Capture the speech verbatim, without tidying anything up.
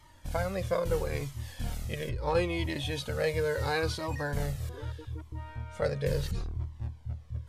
Finally found a way. You need, all you need is just a regular I S O burner for the disc.